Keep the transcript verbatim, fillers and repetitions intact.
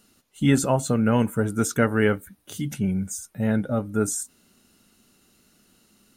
He is also known for his discovery of ketenes and of the stereochemical process of ketone formation.